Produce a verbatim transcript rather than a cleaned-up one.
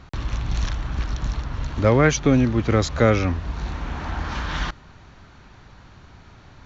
давай что нибудь расскажем